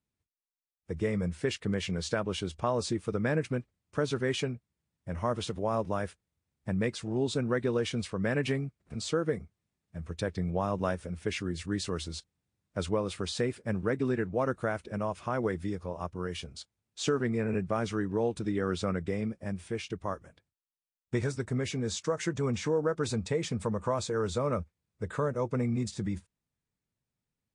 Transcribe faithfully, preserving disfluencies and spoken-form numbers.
The Game and Fish Commission establishes policy for the management, preservation, and harvest of wildlife, and makes rules and regulations for managing, conserving, and protecting wildlife and fisheries resources, as well as for safe and regulated watercraft and off-highway vehicle operations, serving in an advisory role to the Arizona Game and Fish Department. Because the Commission is structured to ensure representation from across Arizona, the current opening needs to be